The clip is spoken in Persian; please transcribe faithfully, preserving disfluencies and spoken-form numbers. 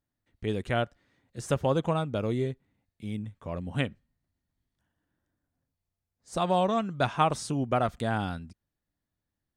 پیدا کرد استفاده کنند برای این کار مهم. سواران به هر سو برافگند،